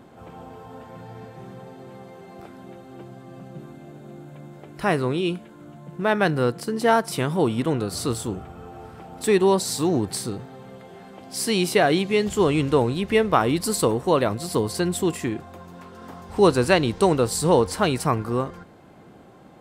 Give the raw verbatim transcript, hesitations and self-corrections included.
太容易，慢慢的增加前后移动的次数，最多十五次。试一下一边做运动一边把一只手或两只手伸出去，或者在你动的时候唱一唱歌。